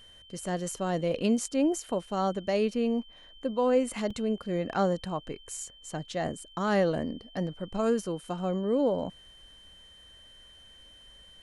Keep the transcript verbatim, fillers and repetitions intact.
To satisfy their instincts for father baiting, the boys had to include other topics, such as Ireland and the proposal for Home Rule.